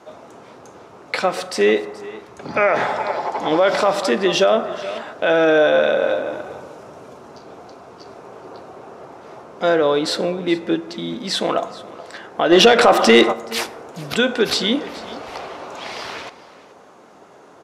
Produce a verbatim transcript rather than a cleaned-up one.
crafter. Ah, on va crafter déjà. Euh, alors, ils sont où les petits? Ils sont là. On va déjà crafter deux petits.